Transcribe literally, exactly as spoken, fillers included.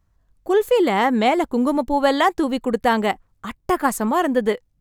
குல்ஃபில மேல குங்குமப்பூவெல்லாம் தூவி குடுத்தாங்க, அட்டகாசமா இருந்தது.